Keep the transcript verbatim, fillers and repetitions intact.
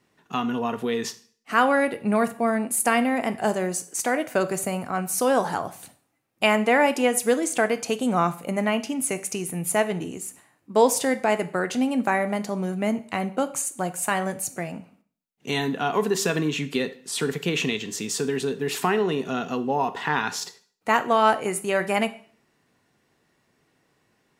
um, in a lot of ways. Howard, Northbourne, Steiner, and others started focusing on soil health, and their ideas really started taking off in the nineteen sixties and seventies, bolstered by the burgeoning environmental movement and books like Silent Spring. And uh, over the seventies, you get certification agencies. So there's a, there's finally a, a law passed. That law is the Organic...